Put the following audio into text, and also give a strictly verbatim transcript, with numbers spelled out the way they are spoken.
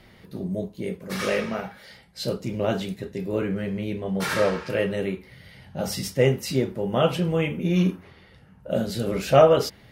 Tu muke je problema sa tim mlađim kategorijama i mi imamo pravo treneri asistencije, pomažemo im i završava se.